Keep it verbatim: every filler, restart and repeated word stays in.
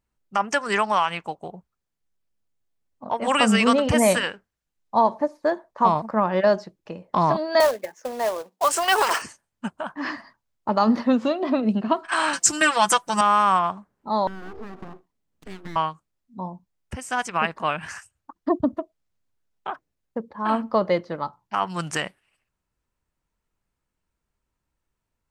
남대문 이런 건 아닐 거고. 어, 어, 모르겠어. 약간 이거는 문이긴 해. 패스. 어, 패스? 답 어, 그럼 알려줄게. 어. 숭례문이야, 숭례문. 어, 숭례문, 아, 남자는 숭례문인가? 숭례문 맞았구나. 어, 아, 어, 패스하지 좋다. 말걸. 그 다음 거 내주라. 다음 문제.